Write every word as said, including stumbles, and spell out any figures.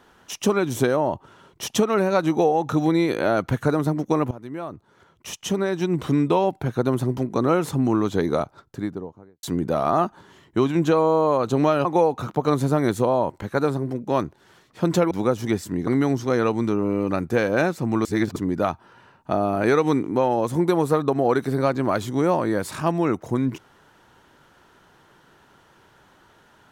추천해 주세요. 추천을 해가지고 그분이 백화점 상품권을 받으면 추천해준 분도 백화점 상품권을 선물로 저희가 드리도록 하겠습니다. 요즘 저 정말 하고 각박한 세상에서 백화점 상품권 현찰 누가 주겠습니까? 강명수가 여러분들한테 선물로 드리겠습니다. 아, 여러분 뭐 성대모사를 너무 어렵게 생각하지 마시고요. 예, 사물, 곤